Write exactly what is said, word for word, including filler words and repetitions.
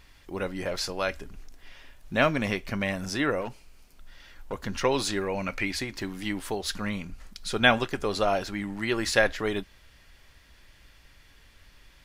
whatever you have selected. Now I'm going to hit Command zero or Control zero on a P C to view full screen. So now look at those eyes. We really saturated